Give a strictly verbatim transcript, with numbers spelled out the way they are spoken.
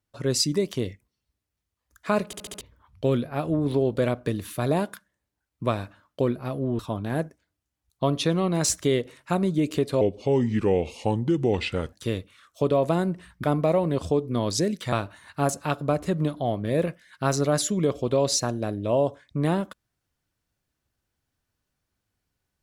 رسیده که هر قل اعوذ برب الفلق و قل اعوذ خواند آنچنان است که همه کتاب‌هایی را خوانده باشد که خداوند پیغمبران خود نازل که از عقبة ابن عامر از رسول خدا صلی الله نقل